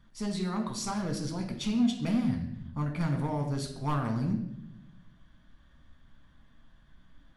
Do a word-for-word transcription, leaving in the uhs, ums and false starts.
Says your Uncle Silas is like a changed man on account of all this quarreling.